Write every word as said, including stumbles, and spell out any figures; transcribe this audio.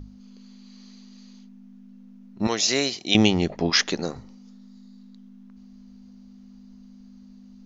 музей имени пушкина